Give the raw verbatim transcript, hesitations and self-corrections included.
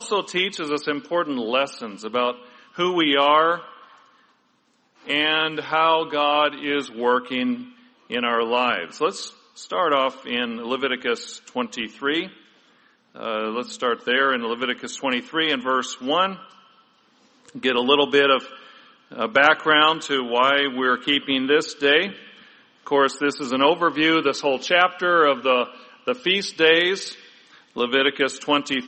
also teaches us important lessons about who we are and how God is working in our lives. Let's start off in Leviticus twenty-three. Uh, let's start there in Leviticus twenty-three and verse one. Get a little bit of uh, background to why we're keeping this day. Of course, this is an overview, this whole chapter of the, the feast days. Leviticus twenty-three